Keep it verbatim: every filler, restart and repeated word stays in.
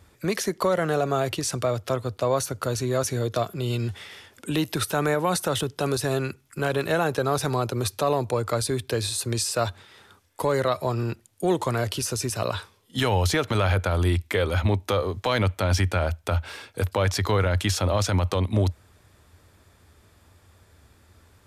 Miksi koiran elämää ja kissanpäivät tarkoittaa vastakkaisia asioita, niin liittyykö tämä meidän vastaus nyt tämmöiseen näiden eläinten asemaan tämmöisessä talonpoikaisyhteisössä, missä koira on ulkona ja kissa sisällä? Joo, sieltä me lähdetään liikkeelle, mutta painottaen sitä, että, että paitsi koiran ja kissan asemat on muut